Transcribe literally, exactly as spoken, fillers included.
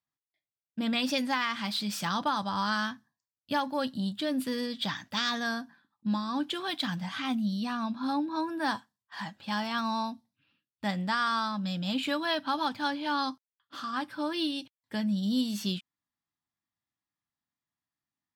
妹妹现在还是小宝宝啊，要过一阵子长大了，毛就会长得和你一样蓬蓬的，很漂亮哦。等到妹妹学会跑跑跳跳，还可以跟你一起